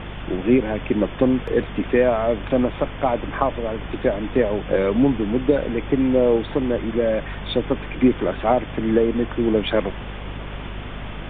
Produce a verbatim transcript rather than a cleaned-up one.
وغيرها كما الطن ارتفاع. التنسق قاعد محافظ على الارتفاع نتاعو منذ مده، لكن وصلنا الى شطط كبير في الاسعار في الايامات الاولى من شهر